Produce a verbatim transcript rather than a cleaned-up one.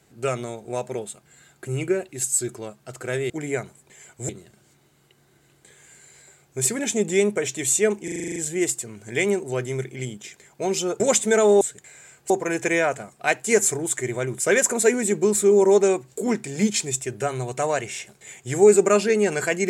данного вопроса. Книга из цикла «Откровение» Ульянов. На сегодняшний день почти всем известен Ленин Владимир Ильич. Он же вождь мирового пролетариата, отец русской революции. В Советском Союзе был своего рода культ личности данного товарища. Его изображения находились